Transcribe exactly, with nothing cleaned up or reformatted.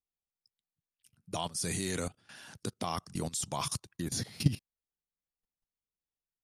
Dames en heren, de taak die ons wacht is gigantisch.